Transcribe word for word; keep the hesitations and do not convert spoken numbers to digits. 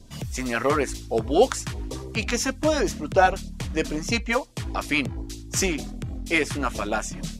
sin errores o bugs y que se puede disfrutar de principio a fin. Sí, es una falacia.